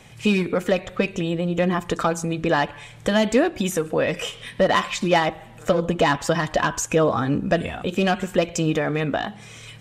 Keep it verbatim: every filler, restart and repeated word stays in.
If you reflect quickly, then you don't have to constantly be like, did I do a piece of work that actually I filled the gaps or had to upskill on? But yeah. if you're not reflecting, you don't remember.